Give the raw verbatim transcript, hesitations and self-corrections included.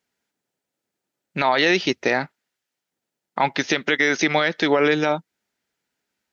No, ya dijiste, ¿ah? Aunque siempre que decimos esto, igual es la...